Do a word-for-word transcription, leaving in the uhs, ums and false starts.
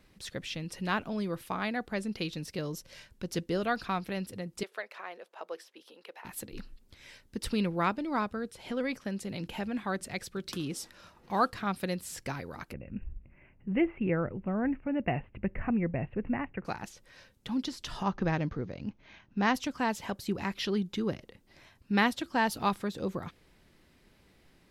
subscription to not only refine our presentation skills, but to build our confidence in a different kind of public speaking capacity. Between Robin Roberts, Hillary Clinton, and Kevin Hart's expertise, our confidence skyrocketed. This year, learn from the best to become your best with Masterclass. Don't just talk about improving. Masterclass helps you actually do it. Masterclass offers over